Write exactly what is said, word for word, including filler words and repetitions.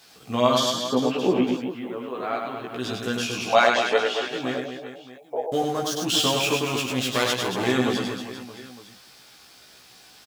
nós estamos ouvindo aqui no Eldorado representantes dos mais diversos segmentos com uma discussão sobre os principais problemas